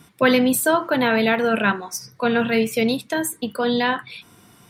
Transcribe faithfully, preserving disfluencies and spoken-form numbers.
Polemizó con Abelardo Ramos, con los revisionistas y con la